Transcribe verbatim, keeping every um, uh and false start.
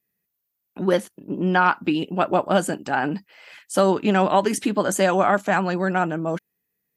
with not being what, what wasn't done. So, you know, all these people that say, oh, our family, we're not emotional.